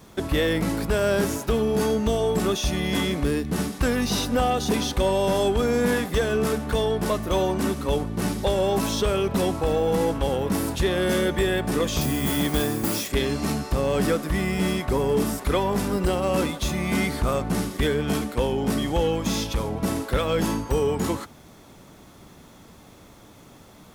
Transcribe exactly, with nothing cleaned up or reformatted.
Piękne z dumą nosimy, Tyś naszej szkoły wielką patronką, o wszelką pomoc Ciebie prosimy. Święta Jadwigo, skromna i cicha, wielką miłością kraj pokocha.